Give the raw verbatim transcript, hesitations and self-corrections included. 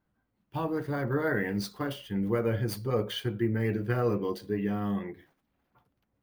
Public librarians questioned whether his books should be made available to the young.